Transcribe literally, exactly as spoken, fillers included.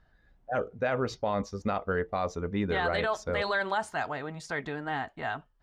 that, that response is not very positive either. Yeah, right? they don't. So, they learn less that way when you start doing that. Yeah.